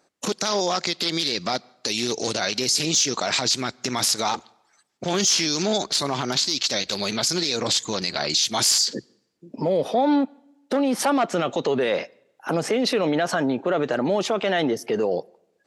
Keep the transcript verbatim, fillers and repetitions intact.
蓋を開けてみればというお題で先週から始まってますが、今週もその話でいきたいと思いますのでよろしくお願いします。もう本当にさまつなことで、あの先週の皆さんに比べたら申し訳ないんですけど、